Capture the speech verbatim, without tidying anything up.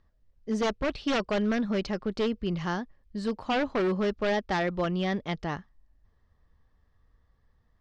জেপত সি অকণমান হৈ থাকোঁতেই পিন্ধা জোখৰ সৰু হৈ পৰা তাৰ বনিয়ান এটা